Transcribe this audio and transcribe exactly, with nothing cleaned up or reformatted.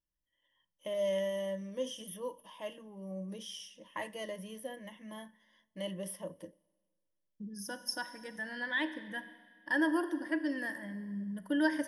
آه، مش ذوق حلو ومش حاجة لذيذة ان احنا نلبسها وكده. بالظبط، صح جدا، انا معاكي في ده. انا برضو بحب ان ان كل واحد